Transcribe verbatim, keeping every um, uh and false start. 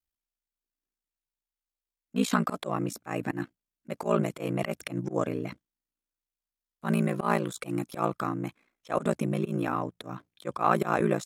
Nishan katoamispäivänä me kolme teimme retken vuorille. Panimme vaelluskengät jalkaamme ja odotimme linja-autoa, joka ajaa ylös